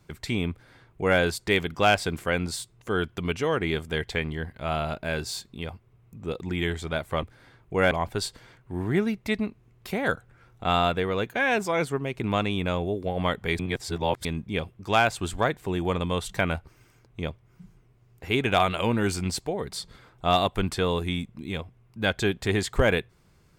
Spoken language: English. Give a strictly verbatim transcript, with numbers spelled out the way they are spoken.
team, whereas David Glass and friends, for the majority of their tenure uh, as you know the leaders of that front, were at office, really didn't care. Uh, they were like, eh, as long as we're making money, you know, we'll Walmart base and get this involved. And you know, Glass was rightfully one of the most kind of, you know, hated on owners in sports uh, up until he, you know, now to to his credit,